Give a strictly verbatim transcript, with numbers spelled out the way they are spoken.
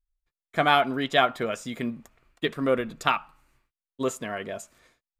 come out and reach out to us. You can get promoted to top listener, I guess.